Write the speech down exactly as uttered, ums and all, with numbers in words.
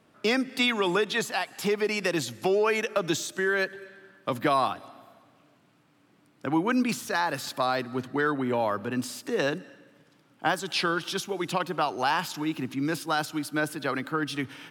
empty religious activity that is void of the Spirit of God. That we wouldn't be satisfied with where we are, but instead, as a church, just what we talked about last week, and if you missed last week's message, I would encourage you to